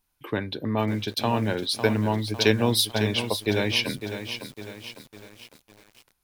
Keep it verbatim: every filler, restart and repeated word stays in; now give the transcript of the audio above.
frequent among Gitanos than among the general Spanish population.